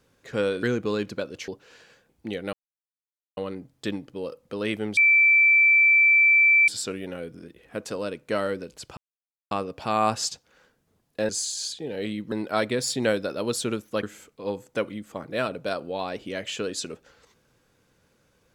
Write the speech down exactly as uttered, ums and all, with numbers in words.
because really believed about the truth. You know, no one didn't believe him. So sort of, you know, had to let it go. That's part of the past. As you know, he, and I guess you know that that was sort of like of that you find out about why he actually sort of